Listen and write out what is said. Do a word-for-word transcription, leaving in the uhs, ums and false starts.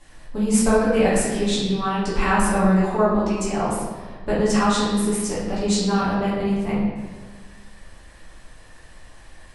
When he spoke of the execution, he wanted to pass over the horrible details, but Natasha insisted that he should not omit anything.